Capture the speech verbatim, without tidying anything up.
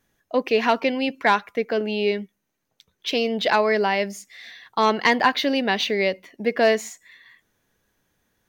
okay, how can we practically change our lives, um, and actually measure it? Because